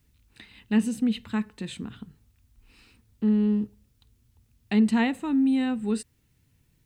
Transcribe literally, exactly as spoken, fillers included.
Lass es mich praktisch machen. Ein Teil von mir wusste,